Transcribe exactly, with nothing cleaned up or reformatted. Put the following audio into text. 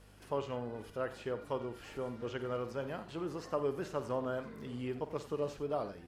tworzą w trakcie obchodów świąt Bożego Narodzenia, żeby zostały wysadzone i po prostu rosły dalej.